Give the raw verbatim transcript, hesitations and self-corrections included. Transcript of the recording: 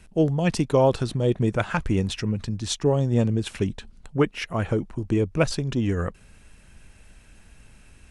Almighty God has made me the happy instrument in destroying the enemy's fleet, which I hope will be a blessing to Europe.